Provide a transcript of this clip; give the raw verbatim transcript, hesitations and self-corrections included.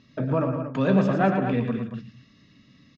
Bueno, podemos hablar porque, porque